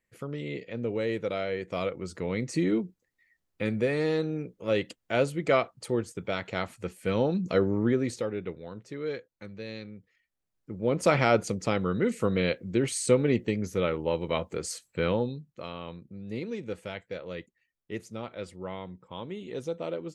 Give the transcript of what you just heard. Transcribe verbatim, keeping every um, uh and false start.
for me in the way that I thought it was going to. And then, like, as we got towards the back half of the film, I really started to warm to it. And then once I had some time removed from it, there's so many things that I love about this film. Um, namely the fact that, like, it's not as rom-commy as I thought it was